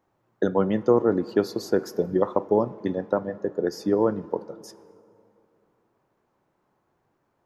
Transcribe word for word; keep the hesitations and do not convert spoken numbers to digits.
El movimiento religioso se extendió a Japón y lentamente creció en importancia.